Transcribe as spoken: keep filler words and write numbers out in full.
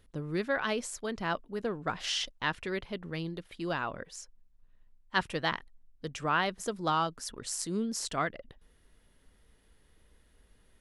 The river ice went out with a rush after it had rained a few hours. After that, the drives of logs were soon started.